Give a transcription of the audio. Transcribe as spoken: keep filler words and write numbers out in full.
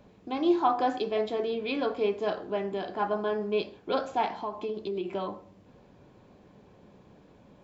Many hawkers eventually relocated when the government made roadside hawking illegal.